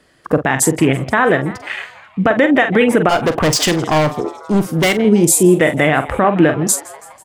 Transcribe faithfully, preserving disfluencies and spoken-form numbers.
capacity and talent. But then that brings about the question of, if then we see that there are problems,